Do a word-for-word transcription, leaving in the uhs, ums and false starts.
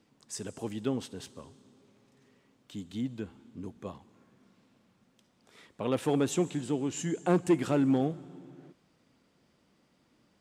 C'est la Providence, n'est-ce pas, qui guide nos pas. Par la formation qu'ils ont reçue intégralement,